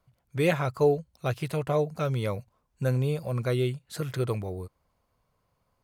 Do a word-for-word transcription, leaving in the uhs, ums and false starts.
बे हाखौ लाखिथावथाव गामियाव नोंनि अनगायै सोरथो दंबावो?